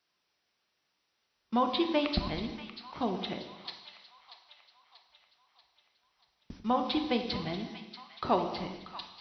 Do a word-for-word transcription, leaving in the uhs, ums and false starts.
Multivitamin quoted. Multivitamin quoted.